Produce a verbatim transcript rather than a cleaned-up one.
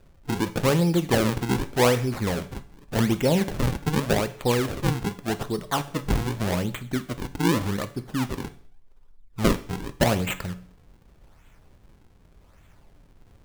He determined again to destroy his note, and began casting about for a subject which would occupy his mind to the exclusion of the future. This astonished him.